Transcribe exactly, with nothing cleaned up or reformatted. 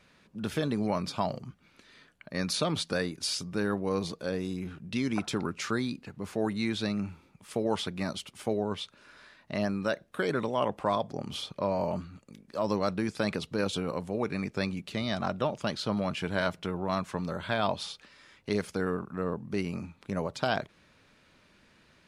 defending one's home. In some states, there was a duty to retreat before using force against force, and that created a lot of problems. Uh, although I do think it's best to avoid anything you can, I don't think someone should have to run from their house if they're, they're being, you know, attacked.